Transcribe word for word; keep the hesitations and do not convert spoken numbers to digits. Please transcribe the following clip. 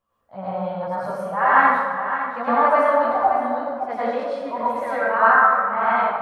é, na sociedade, que é uma coisa muito comum, que se a gente observar, né,